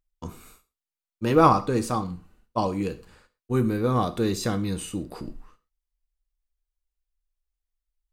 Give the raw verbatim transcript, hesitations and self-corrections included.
没办法对上抱怨，我也没办法对下面诉苦。